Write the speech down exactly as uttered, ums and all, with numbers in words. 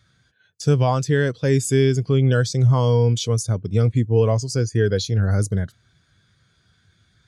to volunteer at places, including nursing homes. She wants to help with young people. It also says here that she and her husband had